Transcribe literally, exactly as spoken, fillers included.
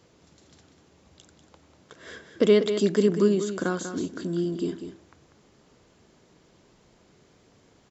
Редкие грибы из красной книги.